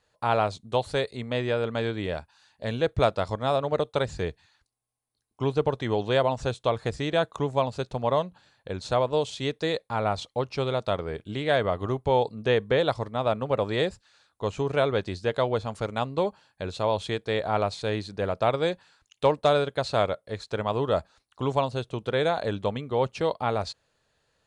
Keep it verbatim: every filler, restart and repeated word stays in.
a las doce y media del mediodía. En Les Plata, jornada número trece. Club Deportivo Udea Baloncesto Algeciras, Club Baloncesto Morón, el sábado siete a las ocho de la tarde. Liga EVA, Grupo D B, la jornada número diez. COSUR Real Betis, D K V San Fernando, el sábado siete a las seis de la tarde. Tolta del Casar, Extremadura, Club Baloncesto Utrera, el domingo ocho a las